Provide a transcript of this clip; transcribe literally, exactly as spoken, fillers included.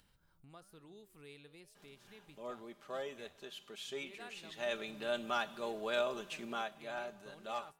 Lord, we pray that this procedure she's having done might go well, that you might guide the doctor